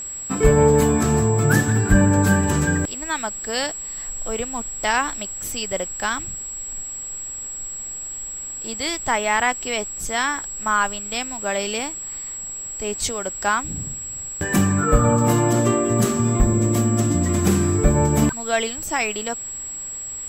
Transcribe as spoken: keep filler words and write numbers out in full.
ഇനി നമുക്ക് ഒരു മുട്ട മിക്സ് ചെയ്തെടുക്കാം. ഇത് തയ്യാറാക്കി വെച്ച മാവിൻ്റെ മുകളിൽ തേച്ച് കൊടുക്കാം. മുകളിലും സൈഡിലും